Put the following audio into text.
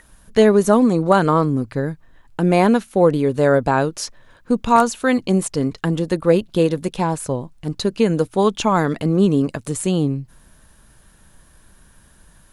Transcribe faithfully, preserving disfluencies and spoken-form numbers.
There was only one onlooker, a man of forty or thereabouts, who paused for an instant under the great gate of the castle and took in the full charm and meaning of the scene.